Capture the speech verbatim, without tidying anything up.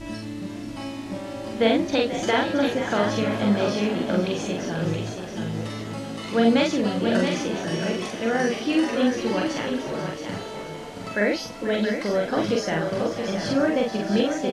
Then take staff like a culture and measure the O D six hundred. When measuring the O D six hundred, there are a few things to watch out for. First, when you pull a culture sample, ensure that you've mixed it